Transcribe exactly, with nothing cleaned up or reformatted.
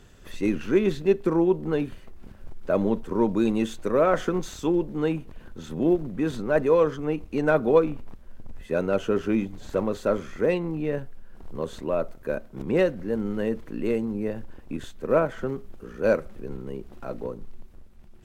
Всей жизни трудной, тому трубы не страшен судный звук безнадежный и ногой. Вся наша жизнь самосожженье, но сладко медленное тленье и страшен жертвенный огонь.